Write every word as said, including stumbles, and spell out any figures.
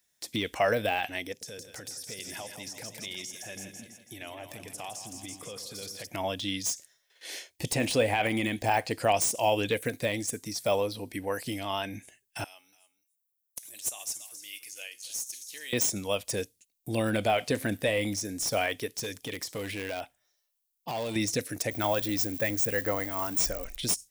to be a part of that, and I get to participate and help these companies. And, you know, I think it's awesome to be close to those technologies, potentially having an impact across all the different things that these fellows will be working on. Um, and it's awesome for me because I just am curious and love to learn about different things. And so I get to get exposure to all of these different technologies and things that are going on. So just